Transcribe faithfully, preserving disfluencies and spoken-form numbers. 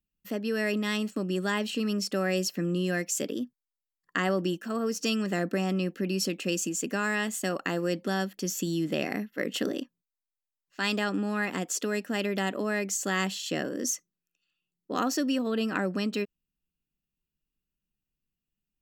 February ninth, we'll be live streaming stories from New York City. I will be co-hosting with our brand new producer Tracy Segarra, so I would love to see you there virtually. Find out more at storycollider.org slash shows. We'll also be holding our winter